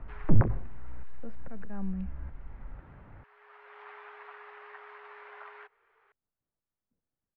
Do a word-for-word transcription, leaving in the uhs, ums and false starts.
Что с программой?